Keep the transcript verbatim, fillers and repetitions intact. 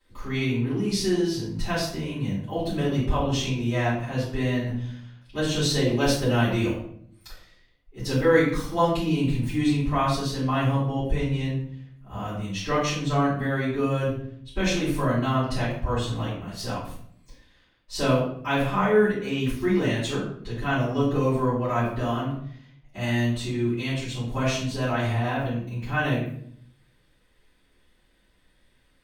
creating releases and testing and ultimately publishing the app has been, let's just say, less than ideal. It's a very clunky and confusing process in my humble opinion. Uh, the instructions aren't very good, especially for a non-tech person like myself. So I've hired a freelancer to kind of look over what I've done and to answer some questions that I have and, and kind of